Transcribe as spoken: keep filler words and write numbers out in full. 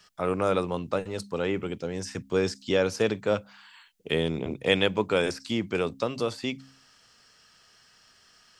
alguna de las montañas por ahí, porque también se puede esquiar cerca en, en época de esquí, pero tanto así